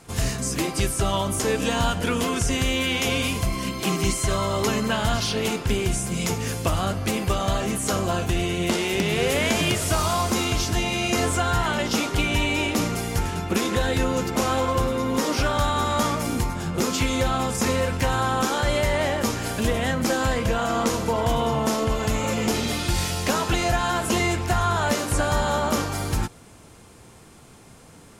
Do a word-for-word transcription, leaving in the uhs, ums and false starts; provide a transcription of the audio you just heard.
Светит солнце для друзей, и веселой нашей песни подпевает соловей. Солнечные зайчики прыгают по лужам, ручеёк сверкает лентой голубой. Капли разлетаются.